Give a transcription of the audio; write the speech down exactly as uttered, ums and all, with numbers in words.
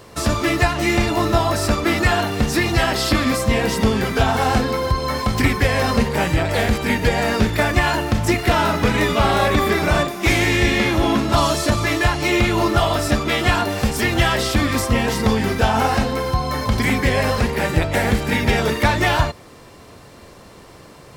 Меня и уносят меня, звенящую снежную даль. Три белых коня, эх, три белых коня, декабрь, январь и февраль. И уносят меня, и уносят меня, звенящую снежную даль. Три белых коня, эх, три белых коня.